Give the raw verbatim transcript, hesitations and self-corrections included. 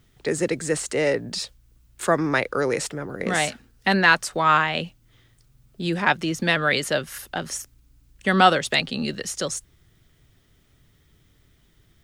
as it existed from my earliest memories. Right. And that's why you have these memories of, of your mother spanking you that still